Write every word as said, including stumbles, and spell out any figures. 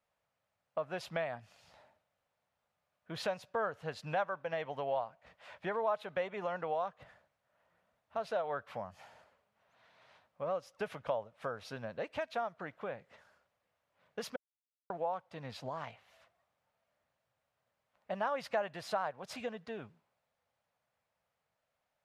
of this man who since birth has never been able to walk. Have you ever watched a baby learn to walk? How's that work for him? Well, it's difficult at first, isn't it? They catch on pretty quick. This man never walked in his life. And now he's got to decide, what's he going to do?